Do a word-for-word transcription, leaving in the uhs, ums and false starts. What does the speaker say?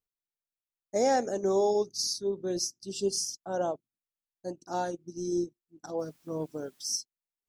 I am an old superstitious Arab, and I believe in our proverbs.